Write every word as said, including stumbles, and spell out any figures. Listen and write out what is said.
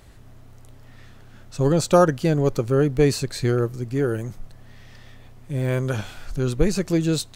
So we're going to start again with the very basics here of the gearing. And there's basically just